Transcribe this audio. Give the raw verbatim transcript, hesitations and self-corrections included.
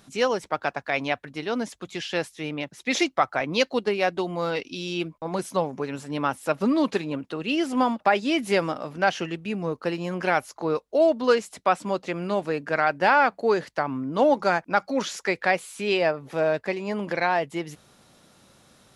делать, пока такая неопределенность с путешествиями. Спешить пока некуда, я думаю, и мы снова будем заниматься внутренним туризмом. Поедем в нашу любимую Калининградскую область, посмотрим новые города, коих там много. На Куршской косе в Калининграде, в